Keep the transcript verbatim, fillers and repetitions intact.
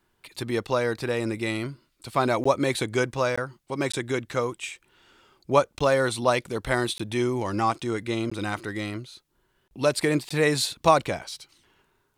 to be a player today in the game, to find out what makes a good player, what makes a good coach, what players like their parents to do or not do at games and after games. Let's get into today's podcast.